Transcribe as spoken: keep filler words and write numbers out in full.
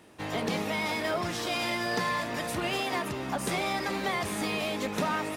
And if an ocean lies between us, I'll send a message across